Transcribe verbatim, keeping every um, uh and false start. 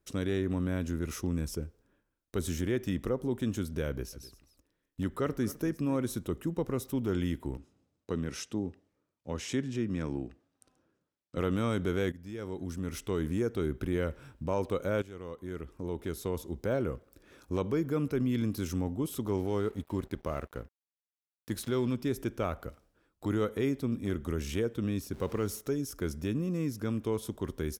šnarėjimo medžių viršūnėse, pasižiūrėti į praplaukiančius debesis. Juk kartais taip norisi tokių paprastų dalykų, pamirštų, o širdžiai mielų. Ramioj beveik Dievo užmirštoj vietoj prie Balto ežero ir Laukėsos upelio labai gamtą mylintis žmogus sugalvojo įkurti parką. Tiksliau nutiesti taką, kuriuo eitum ir grožėtumeisi paprastais kasdieniniais gamtos sukurtais